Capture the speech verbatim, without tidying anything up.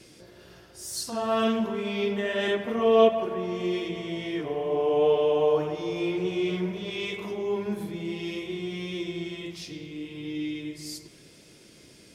Sanguine proprio inimicum vicis.